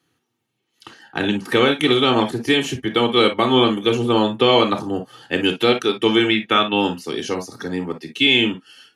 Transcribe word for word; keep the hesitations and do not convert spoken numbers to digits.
אני מתכוון כאילו למלחיצים שפתאום באנו למפגש הזה אמרנו טוב, אנחנו, הם יותר טובים מאיתנו, יש שם שחקנים ותיקים,